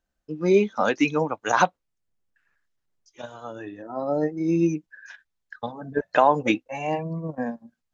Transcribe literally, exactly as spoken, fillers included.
Không biết, hỏi Tuyên ngôn độc lập. Trời ơi, con đứa con Việt Nam mà.